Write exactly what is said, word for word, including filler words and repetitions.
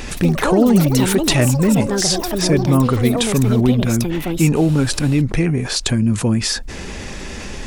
been calling you for ten minutes, said Marguerite from her window, in almost an imperious tone of voice.